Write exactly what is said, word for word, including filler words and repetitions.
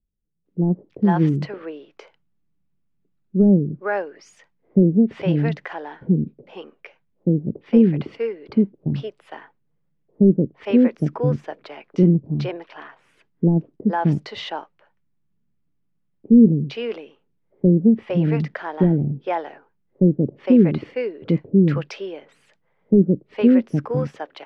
Loves to, Loves read. to read. Rose. Rose. Favorite, Favorite color. color. Pink. Pink. Favorite, Favorite food. food. Pizza. Pizza. Favorite, Favorite school, school subject. Gym class. Gym class. Loves to Loves shop. to shop. Julie. Julie. Favorite, Favorite color. color. Yellow. Yellow. Favorite, Favorite food. food. Tortillas. Tortillas. Favorite, Favorite school, school subject.